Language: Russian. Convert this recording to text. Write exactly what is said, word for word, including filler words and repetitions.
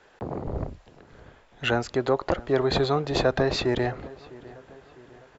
женский доктор первый сезон десятая серия